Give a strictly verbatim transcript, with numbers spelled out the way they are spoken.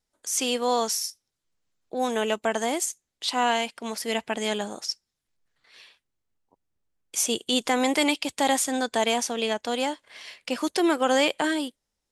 Si vos uno lo perdés, ya es como si hubieras perdido los dos. Sí, y también tenés que estar haciendo tareas obligatorias, que justo me acordé, ay,